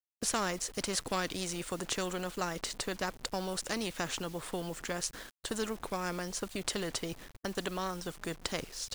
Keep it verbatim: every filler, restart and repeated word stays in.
Besides, it is quite easy for the children of light to adapt almost any fashionable form of dress to the requirements of utility and the demands of good taste.